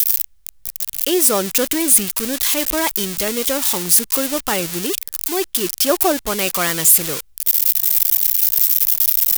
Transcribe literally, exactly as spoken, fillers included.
এই যন্ত্ৰটোৱে যিকোনো ঠাইৰ পৰা ইণ্টাৰনেটৰ সংযোগ কৰিব পাৰে বুলি মই কেতিয়াও কল্পনাই কৰা নাছিলোঁ।